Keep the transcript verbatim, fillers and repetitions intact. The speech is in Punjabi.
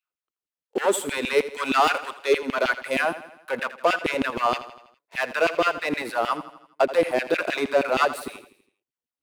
ਉਸ ਵੇਲੇ ਕੋਲਾਰ ਉੱਤੇ ਮਰਾਠਿਆਂ, ਕੱਡਪਾ ਦੇ ਨਵਾਬ, ਹੈਦਰਾਬਾਦ ਦੇ ਨਿਜ਼ਾਮ ਅਤੇ ਹੈਦਰ ਅਲੀ ਦਾ ਰਾਜ ਸੀ।